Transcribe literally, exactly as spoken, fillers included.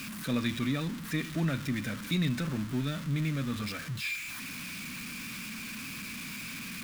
que l'editorial té una activitat ininterrompuda mínima de dos anys.